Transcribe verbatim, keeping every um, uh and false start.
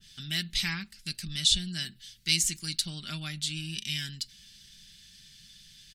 MedPAC, the commission that basically told O I G and